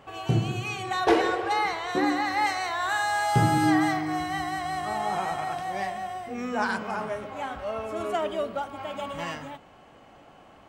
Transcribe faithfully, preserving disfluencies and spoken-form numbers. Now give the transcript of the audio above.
Ya, susah juga kita jadi aja.